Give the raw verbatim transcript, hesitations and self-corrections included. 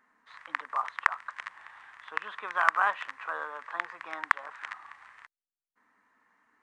into Boss Jock. So just give that a bash and try the things again, Jeff.